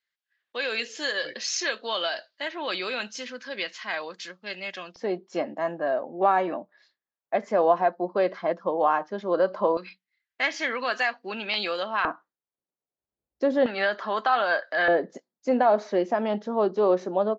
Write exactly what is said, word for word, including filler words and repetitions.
我有一次试过了，但是我游泳技术特别菜，我只会那种最简单的蛙泳，而且我还不会抬头蛙，就是我的头。但是如果在湖里面游的话，就是你的头到了呃进到水下面之后就什么都